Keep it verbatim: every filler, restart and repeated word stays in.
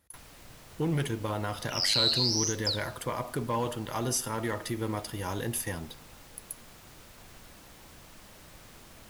Unmittelbar nach der Abschaltung wurde der Reaktor abgebaut und alles radioaktive Material entfernt.